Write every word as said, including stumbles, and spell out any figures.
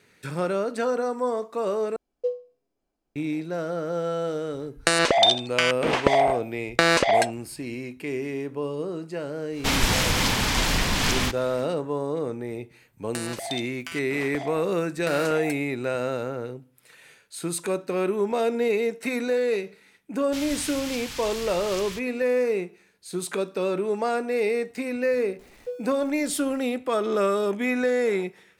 ঝর ঝর মকর বৃন্দাবনে বংশীকে বজাইলা, বৃন্দাবনে বংশীকে বজাইলা। শুষ্ক তরু মানে থিলে ধ্বনি শুনি পল্লবিলে, শুষ্ক তরু মানে থিলে ধ্বনি শুনি পল্লবিলে।